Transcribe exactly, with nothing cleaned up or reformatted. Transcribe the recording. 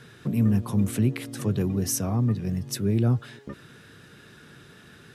In einem Konflikt von den U S A mit Venezuela